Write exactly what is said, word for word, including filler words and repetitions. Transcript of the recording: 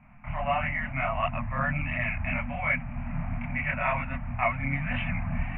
For a lot of years now, a burden and, and a void, because I was a I was a musician.